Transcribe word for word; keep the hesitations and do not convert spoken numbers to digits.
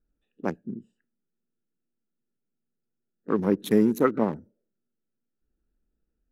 like me, or my chains are gone.